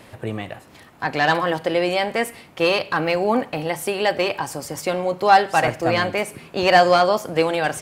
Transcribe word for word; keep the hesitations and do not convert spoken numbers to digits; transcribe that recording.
primeras. Aclaramos a los televidentes que AMEGUN es la sigla de Asociación Mutual para Estudiantes y Graduados de Universidad.